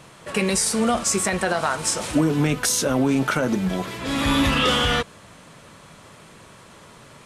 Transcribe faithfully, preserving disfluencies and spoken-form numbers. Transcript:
Che nessuno si senta d'avanzo. We mix and we incredible.